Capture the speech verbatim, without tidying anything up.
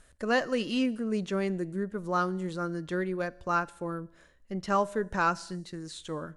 Galletly eagerly joined the group of loungers on the dirty, wet platform, and Telford passed into the store.